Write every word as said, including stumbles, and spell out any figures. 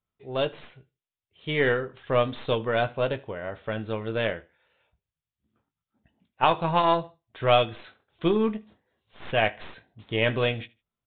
let's hear from Sober Athletic Wear, our friends over there. Alcohol, drugs, food, sex, gambling,